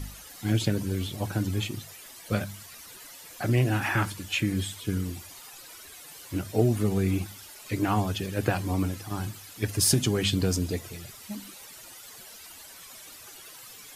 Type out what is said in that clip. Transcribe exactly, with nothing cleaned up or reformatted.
I understand that there's all kinds of issues, but I may not have to choose to, you know, overly acknowledge it at that moment in time if the situation doesn't dictate it. Yep.